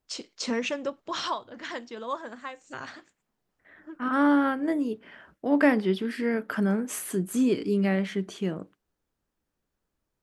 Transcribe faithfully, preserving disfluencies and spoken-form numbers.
全全身都不好的感觉了，我很害怕。啊，那你，我感觉就是可能死寂应该是挺